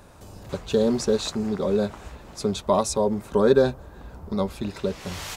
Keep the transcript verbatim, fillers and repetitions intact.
eine Jam-Session mit allen, sollen Spaß haben, Freude und auch viel klettern.